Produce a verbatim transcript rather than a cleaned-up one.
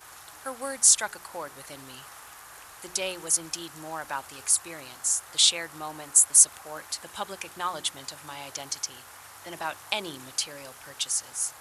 Her words struck a chord within me. The day was indeed more about the experience, the shared moments, the support, the public acknowledgement of my identity, than about any material purchases.